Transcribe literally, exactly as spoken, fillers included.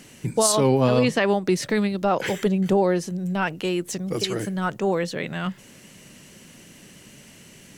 Well, so, uh, at least I won't be screaming about opening doors and not gates and gates right. and not doors right now.